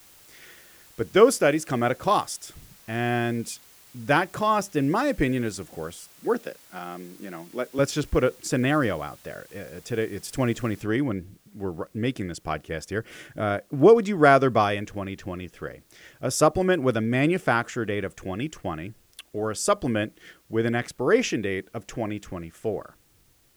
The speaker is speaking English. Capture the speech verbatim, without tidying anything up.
But those studies come at a cost. And that cost, in my opinion, is, of course, worth it. Um, you know, let, let's just put a scenario out there. Uh, today, it's twenty twenty-three when we're making this podcast here. Uh, what would you rather buy in twenty twenty-three? A supplement with a manufacture date of twenty twenty or a supplement with an expiration date of twenty twenty-four?